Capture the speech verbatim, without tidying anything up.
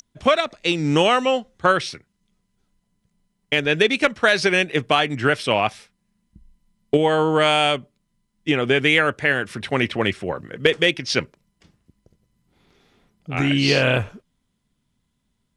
Put up a normal person, and then they become president if Biden drifts off, or, uh, you know, they're the heir apparent for twenty twenty-four. Make it simple. The uh,